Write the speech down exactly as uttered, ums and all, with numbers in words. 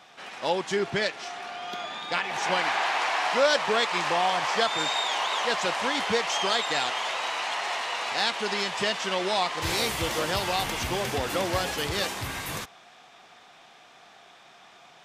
oh two pitch. Got him swinging. Good breaking ball, and Shepard gets a three-pitch strikeout after the intentional walk, and the Angels are held off the scoreboard. No runs, a hit.